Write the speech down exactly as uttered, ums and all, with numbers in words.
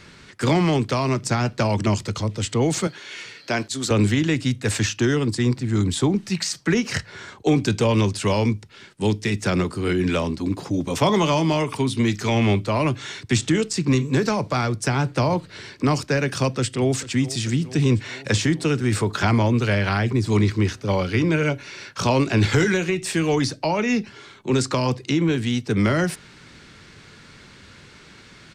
Grand Montana, zehn Tage nach der Katastrophe. Dann Susanne Wille gibt ein verstörendes Interview im Sonntagsblick. Und der Donald Trump will jetzt auch noch Grönland und Kuba. Fangen wir an, Markus, mit Grand Montana. Die Bestürzung nimmt nicht ab, auch zehn Tage nach dieser Katastrophe. Die Schweiz ist weiterhin erschüttert wie von keinem anderen Ereignis, wo ich mich daran erinnern kann. Ein Höllenritt für uns alle. Und es geht immer weiter. Murph